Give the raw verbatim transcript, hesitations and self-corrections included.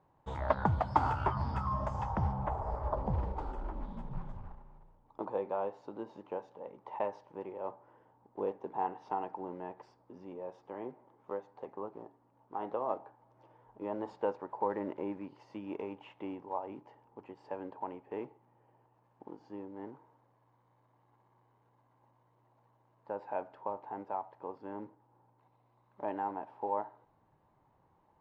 Okay guys, so this is just a test video with the Panasonic Lumix Z S three. First, take a look at my dog. Again, this does record in A V C H D Lite, which is seven twenty p. We'll zoom in. It does have twelve times optical zoom. Right now I'm at four.